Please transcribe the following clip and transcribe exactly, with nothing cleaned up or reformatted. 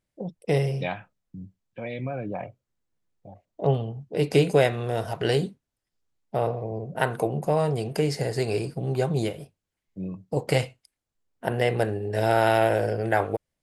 Ok. Dạ. Ừ. Cho em á là vậy. Dạ. Ừ, ý kiến của em ờ, hợp lý. Ờ, anh cũng có những cái suy suy nghĩ cũng giống như vậy. Ừ. Ok, anh em mình uh, đồng